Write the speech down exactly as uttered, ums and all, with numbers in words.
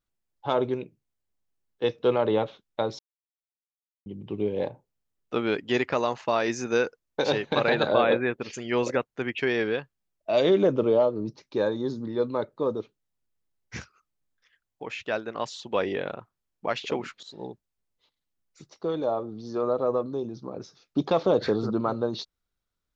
her gün et döner yer. El gibi duruyor ya. Tabii geri kalan faizi de şey parayı da faize yatırsın. Yozgat'ta bir köy evi. Öyle duruyor abi bir tık yani. yüz milyonun hakkı odur. Hoş geldin assubay ya. Başçavuş musun oğlum? Bir tık öyle abi. Vizyoner adam değiliz maalesef. Bir kafe açarız dümenden işte.